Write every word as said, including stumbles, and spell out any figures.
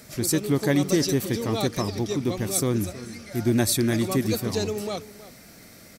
Cette localité était fréquentée par beaucoup de personnes et de nationalités différentes.